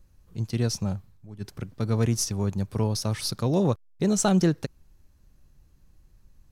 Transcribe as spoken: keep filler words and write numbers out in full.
Интересно будет поговорить сегодня про Сашу Соколова. И на самом деле